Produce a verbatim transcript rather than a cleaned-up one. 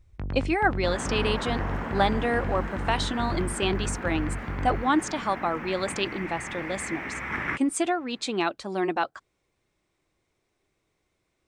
If you're a real estate agent, lender, or professional in Sandy Springs that wants to help our real estate investor listeners, consider reaching out to learn about